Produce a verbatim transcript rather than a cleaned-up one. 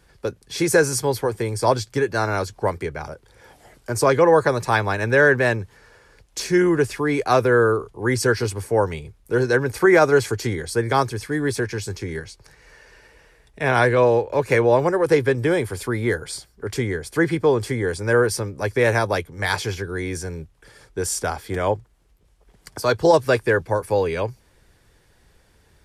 But she says it's the most important thing, so I'll just get it done, and I was grumpy about it. And so I go to work on the timeline, and there had been two to three other researchers before me. There, there had been three others for two years. So they'd gone through three researchers in two years. And I go, okay, well, I wonder what they've been doing for three years or two years. Three people in two years. And there was some, like, they had had, like, master's degrees and this stuff, you know. So I pull up, like, their portfolio.